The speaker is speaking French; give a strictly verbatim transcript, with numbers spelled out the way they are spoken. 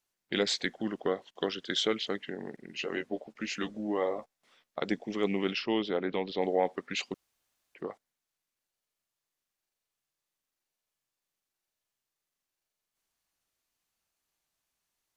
Et là, c'était cool, quoi. Quand j'étais seul, c'est vrai que j'avais beaucoup plus le goût à, à découvrir de nouvelles choses et aller dans des endroits un peu plus reculés, tu vois.